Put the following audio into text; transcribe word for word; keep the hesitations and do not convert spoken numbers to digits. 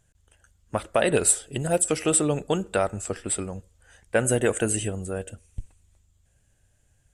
Macht beides, Inhaltsverschlüsselung und Datenverschlüsselung, dann seid ihr auf der sicheren Seite.